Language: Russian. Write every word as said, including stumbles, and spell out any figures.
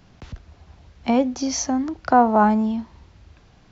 эддисон кавани